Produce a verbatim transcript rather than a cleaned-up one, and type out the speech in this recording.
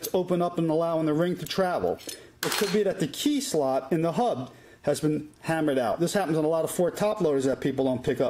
open up and allowing the ring to travel. It could be that the key slot in the hub has been hammered out. This happens on a lot of Ford top loaders that people don't pick up.